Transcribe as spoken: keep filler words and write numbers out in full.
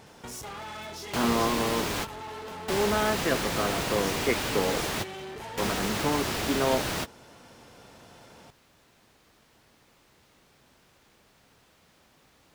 あの東南アジアとかだと結構こうなんか日本式の